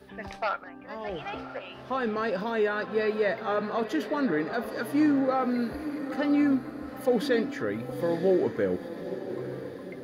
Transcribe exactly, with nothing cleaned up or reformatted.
Department. Can I take your name, please? Hi, mate. Hi, uh, yeah, yeah. Um, I was just wondering, have, have you, um, can you false entry for a water bill?